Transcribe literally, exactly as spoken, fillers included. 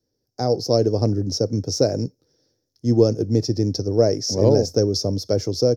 outside of one hundred seven percent, you weren't admitted into the race oh. unless there was some special circumstance.